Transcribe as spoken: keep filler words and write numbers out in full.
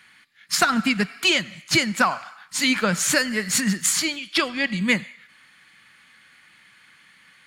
上帝的殿建造是一个是新旧约里面